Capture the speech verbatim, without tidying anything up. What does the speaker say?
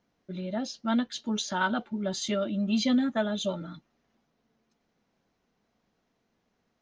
Ulleres van expulsar a la població indígena de la zona.